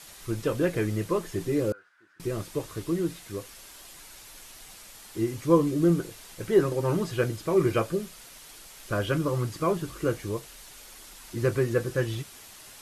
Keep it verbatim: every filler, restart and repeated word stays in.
faut se dire bien qu'à une époque, c'était euh, c'était un sport très connu aussi, tu vois. Et tu vois, ou même... Et puis, il y a des endroits dans le monde, c'est jamais disparu. Le Japon, ça a jamais vraiment disparu, ce truc-là, tu vois. Ils appellent, ils appellent ça J.